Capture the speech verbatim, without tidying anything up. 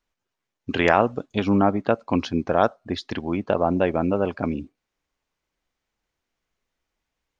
Rialb és un hàbitat concentrat distribuït a banda i banda del camí.